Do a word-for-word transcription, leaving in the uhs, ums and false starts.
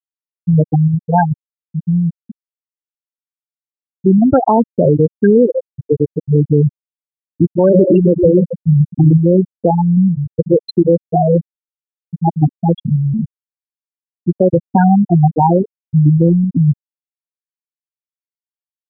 Remember also the creator of the behavior. Before the evil days and the words down the which to their side have no pleasure in them. Before the sun and the light and the wind and